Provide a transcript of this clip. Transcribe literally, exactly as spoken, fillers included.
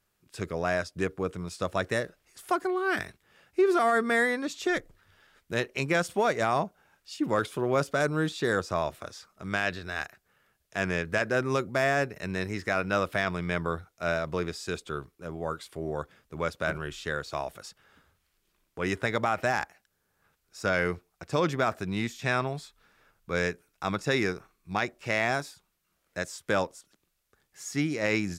took a last dip with him and stuff like that. He's fucking lying. He was already marrying this chick. And guess what, y'all? She works for the West Baton Rouge Sheriff's Office. Imagine that. And if that doesn't look bad, and then he's got another family member, uh, I believe his sister, that works for the West Baton Rouge Sheriff's Office. What do you think about that? So I told you about the news channels, but I'm going to tell you, Mike Kaz, that's spelled C A